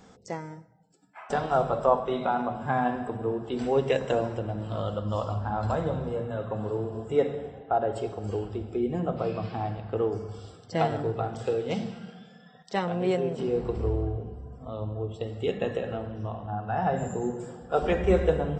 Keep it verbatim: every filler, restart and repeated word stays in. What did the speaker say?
cha chẳng ở và to pi ban bằng hai cùng đủ ti mối chạy tường từ nằm đầm nọ đằng hà mấy dòng miền cùng đủ tiết và đại chỉ cùng đủ ti pi nước là bay bằng hai nhỉ đủ cha của bạn khơi nhé cha miền chia cùng đủ một sen tiết tại chạy nằm nọ hà đá hay là tú ở phía kia từ nằm